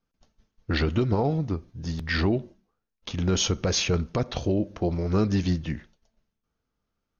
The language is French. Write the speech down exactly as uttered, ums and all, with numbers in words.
Je demande, dit Joe, qu'il ne se passionne pas trop pour mon individu.